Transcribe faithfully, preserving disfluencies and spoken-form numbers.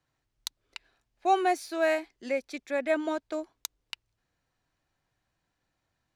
Ƒome sue le tsitre ɖe mɔto.